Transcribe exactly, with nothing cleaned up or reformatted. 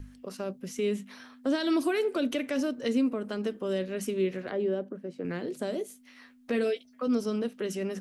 O sea, pues sí es... O sea, a lo mejor en cualquier caso es importante poder recibir ayuda profesional, ¿sabes? Pero ya cuando son depresiones